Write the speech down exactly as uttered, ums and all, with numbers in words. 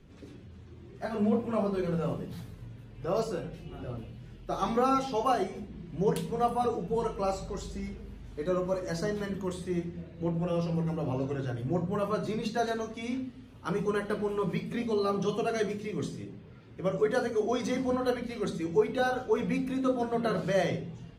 এখন মোট মুনাফা তো এখানে দেওয়া হবে, দেওয়া আছে? তা আমরা সবাই মোট মুনাফার উপর ক্লাস করছি, এটার উপর অ্যাসাইনমেন্ট করছি, মোট মুনাফা সম্পর্কে আমরা ভালো করে জানি। মোট মুনাফা জিনিসটা যেন কি, আমি কোন একটা পণ্য বিক্রি করলাম, যত টাকায় বিক্রি করছি, এবার ওইটা থেকে ওই যে পণ্যটা বিক্রি করছি ওইটার ওই বিক্রিত পণ্যটার ব্যয়